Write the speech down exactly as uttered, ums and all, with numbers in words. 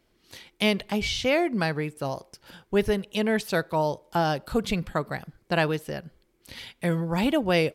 And I shared my results with an inner circle uh, coaching program that I was in. And right away,